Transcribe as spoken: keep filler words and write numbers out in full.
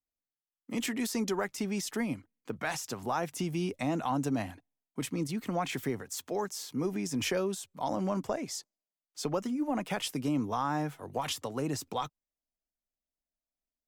Introducing DirecTV Stream, the best of live T V and on-demand, which means you can watch your favorite sports, movies, and shows all in one place. So whether you want to catch the game live or watch the latest block,